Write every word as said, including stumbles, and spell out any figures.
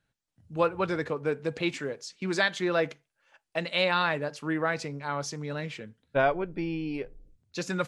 what what do they call it? the the Patriots. He was actually like an A I that's rewriting our simulation. That would be just in the